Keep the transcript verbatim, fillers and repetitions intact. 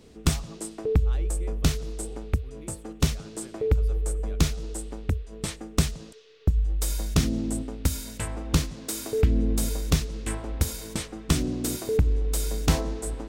آئی کے وزن کو انیس سو چھیانوے میں حذف کر دیا گیا۔